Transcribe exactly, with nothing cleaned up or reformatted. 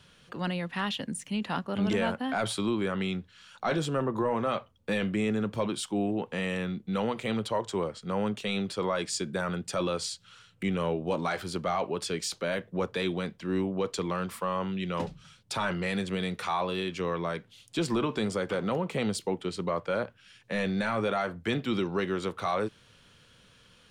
one of your passions. Can you talk a little bit yeah, about that? Yeah, absolutely. I mean, I just remember growing up and being in a public school, and no one came to talk to us. No one came to, like, sit down and tell us, you know, what life is about, what to expect, what they went through, what to learn from, you know, time management in college, or, like, just little things like that. No one came and spoke to us about that. And now that I've been through the rigors of college,